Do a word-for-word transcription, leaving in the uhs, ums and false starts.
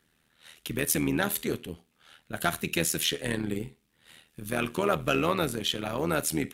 כי בעצם מינפתי אותו. לקחתי כסף שאין לי, ועל כל הבלון הזה של ההון העצמי,